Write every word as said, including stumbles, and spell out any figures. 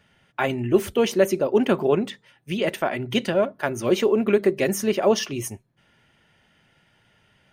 Ein luftdurchlässiger Untergrund, wie etwa ein Gitter, kann solche Unglücke gänzlich ausschließen.